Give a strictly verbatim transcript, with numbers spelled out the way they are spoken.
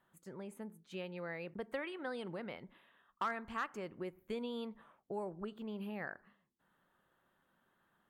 consistently since January, but thirty million women are impacted with thinning or weakening hair.